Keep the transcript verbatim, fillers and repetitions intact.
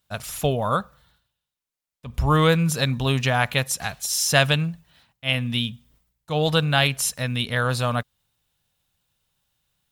at four, the Bruins and Blue Jackets at seven, and the Golden Knights and the Arizona